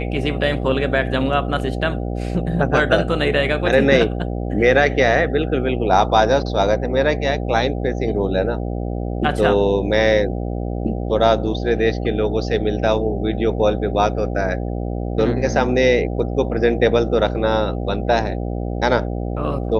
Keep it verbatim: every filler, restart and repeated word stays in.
किसी भी टाइम खोल के बैठ जाऊंगा अपना सिस्टम। बर्डन तो नहीं रहेगा कुछ। अरे नहीं, मेरा क्या है, बिल्कुल बिल्कुल आप आ जाओ, स्वागत है। मेरा क्या है, क्लाइंट फेसिंग रोल है ना। अच्छा। तो मैं थोड़ा दूसरे देश के लोगों से मिलता हूँ, वीडियो कॉल पे बात होता है, तो उनके सामने खुद को प्रेजेंटेबल तो रखना बनता है है ना। तो